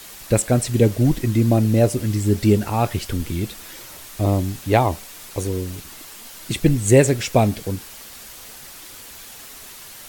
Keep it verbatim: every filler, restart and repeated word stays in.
das Ganze wieder gut, indem man mehr so in diese D N A-Richtung geht. Ähm, ja, also ich bin sehr, sehr gespannt und